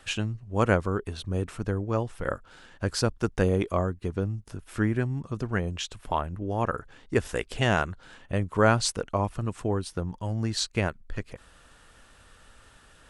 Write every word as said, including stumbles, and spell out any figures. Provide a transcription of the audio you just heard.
whatever is made for their welfare, except that they are given the freedom of the range to find water, if they can, and grass that often affords them only scant picking.